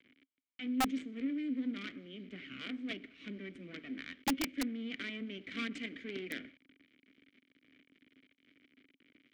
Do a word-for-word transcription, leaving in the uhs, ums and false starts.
And you just literally will not need to have like hundreds more than that. Take it from me, I am a content creator.